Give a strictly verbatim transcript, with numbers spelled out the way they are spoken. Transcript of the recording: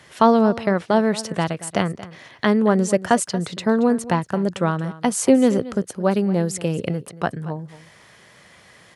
follow a pair of lovers to that extent, and one is accustomed to turn one's back on the drama as soon as it puts a wedding nosegay in its buttonhole.